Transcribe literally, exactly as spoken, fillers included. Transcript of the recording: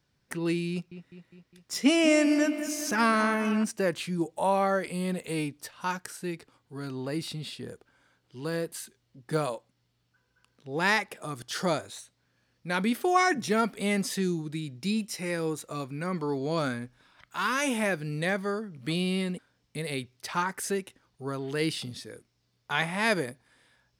ten signs that you are in a toxic relationship. Let's go. Lack of trust. Now, before I jump into the details of number one, I have never been in a toxic relationship. I haven't.